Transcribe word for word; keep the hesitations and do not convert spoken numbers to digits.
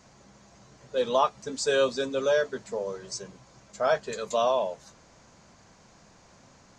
They lock themselves in their laboratories and try to evolve.